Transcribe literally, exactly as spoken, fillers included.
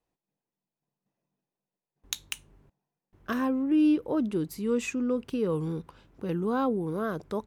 A rí òjò tí ó ṣú lókè ọ̀run pẹ̀lú àwòrán atọ́ka.